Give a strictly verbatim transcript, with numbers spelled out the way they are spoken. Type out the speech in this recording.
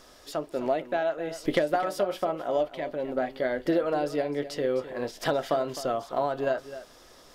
Something like that at least, because that was so much fun. I love camping in the backyard. Did it when I was younger too, and it's a ton of fun, so I want to do that